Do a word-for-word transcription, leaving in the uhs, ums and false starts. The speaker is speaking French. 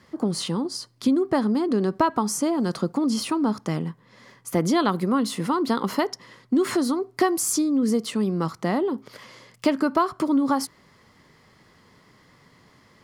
conscience qui nous permet de ne pas penser à notre condition mortelle. C'est-à-dire, l'argument est le suivant, eh bien, en fait, nous faisons comme si nous étions immortels, quelque part pour nous rassurer.